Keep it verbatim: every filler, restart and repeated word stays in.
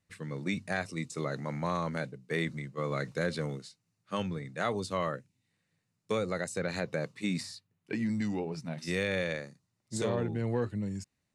from elite athlete to like my mom had to bathe me, bro. Like that joint was humbling. That was hard. But like I said, I had that peace. That you knew what was next. Yeah. You so, already been working on you.